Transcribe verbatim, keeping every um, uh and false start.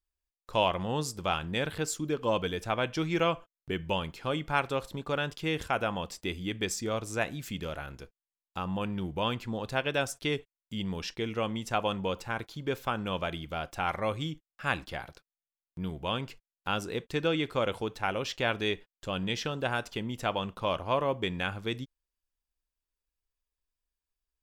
کارمزد و نرخ سود قابل توجهی را به بانک‌هایی پرداخت می‌کنند که خدمات دهی بسیار ضعیفی دارند. اما نوبانک معتقد است که این مشکل را می‌توان با ترکیب فناوری و طراحی حل کرد. نوبانک از ابتدای کار خود تلاش کرده تا نشان دهد که می‌توان کارها را به نحو